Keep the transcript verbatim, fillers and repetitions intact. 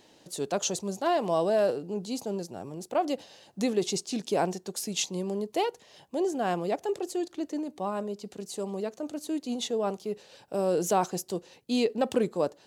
Так, щось ми знаємо, але ну, дійсно не знаємо. Насправді, дивлячись тільки антитоксичний імунітет, ми не знаємо, як там працюють клітини пам'яті при цьому, як там працюють інші ланки е, захисту. І, наприклад,